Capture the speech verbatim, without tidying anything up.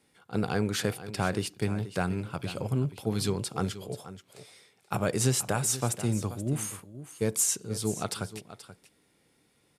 an einem Geschäft beteiligt bin, dann habe ich auch einen Provisionsanspruch. Aber ist es das, was den Beruf jetzt so attraktiv macht?